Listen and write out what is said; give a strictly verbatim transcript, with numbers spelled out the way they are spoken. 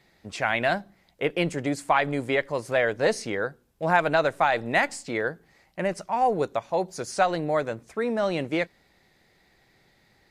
In China, it introduced five new vehicles there this year. We'll have another five next year, and it's all with the hopes of selling more than three million vehicles.